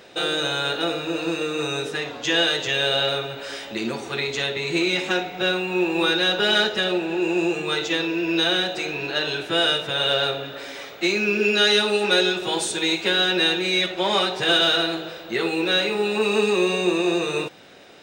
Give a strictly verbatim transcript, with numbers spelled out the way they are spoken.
ثجاجا لنخرج به حبا ونباتا وجنات ألفافا إن يوم الفصل كان ميقاتا يوم ينفخ